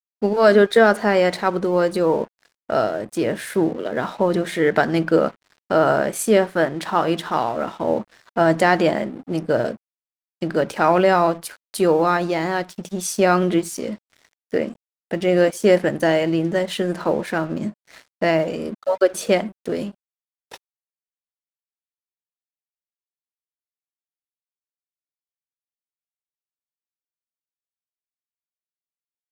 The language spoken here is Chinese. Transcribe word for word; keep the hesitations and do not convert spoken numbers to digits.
不过就这道菜也差不多就呃结束了，然后就是把那个呃蟹粉炒一炒，然后呃加点那个那个调料酒啊盐啊提提香这些，对，把这个蟹粉再淋在狮子头上面，再勾个芡，对。